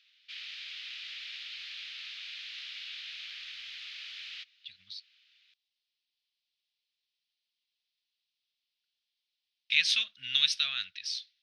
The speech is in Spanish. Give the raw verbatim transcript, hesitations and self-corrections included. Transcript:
Llegamos. Eso no estaba antes.